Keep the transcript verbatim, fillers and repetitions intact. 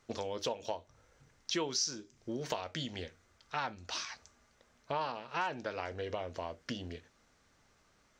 不同的状况，就是无法避免暗盘啊，暗的来没办法避免。